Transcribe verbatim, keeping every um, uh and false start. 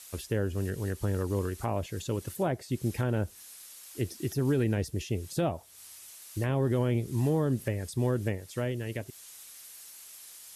upstairs when you're when you're playing with a rotary polisher. So with the Flex, you can kind of, it's it's a really nice machine. So now we're going more advanced, more advanced, right? Now you got the